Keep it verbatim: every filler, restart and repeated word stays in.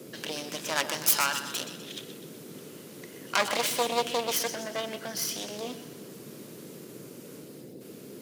prenderti, ad agganciarti. Altre serie che hai visto che magari mi consigli?